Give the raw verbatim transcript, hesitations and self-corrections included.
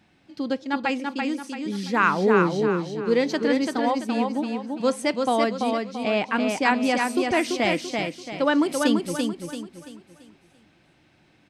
tudo aqui na tudo Pais e Filhos, Filhos já, já hoje, hoje. Durante, Durante a transmissão, a transmissão ao, vivo, ao vivo, você, você pode, pode é, anunciar, é, via, via Superchat. Super então é muito então simples. É muito simples.